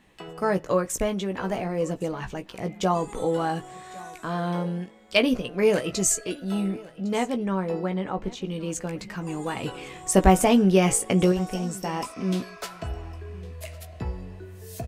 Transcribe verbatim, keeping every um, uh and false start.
growth or expand you in other areas of your life, like a job or um, anything really. Just it, you never know when an opportunity is going to come your way. So by saying yes and doing things that